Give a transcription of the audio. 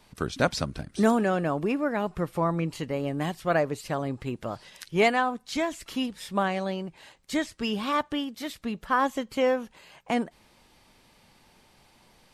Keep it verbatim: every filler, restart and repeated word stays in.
first step sometimes. No, no, no. We were out performing today, and that's what I was telling people. You know, just keep smiling. Just be happy. Just be positive. And